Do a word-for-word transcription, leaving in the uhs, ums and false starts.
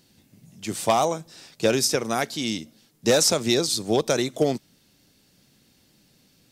de fala. Quero externar que, dessa vez, votarei contra